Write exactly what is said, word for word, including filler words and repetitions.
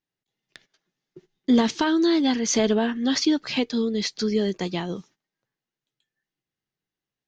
La fauna de la reserva no ha sido objeto de un estudio detallado.